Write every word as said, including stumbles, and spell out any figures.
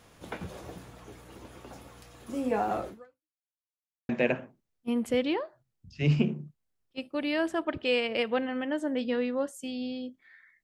The, uh, Entera. ¿En serio? Sí. Qué curioso, porque, eh, bueno, al menos donde yo vivo, sí,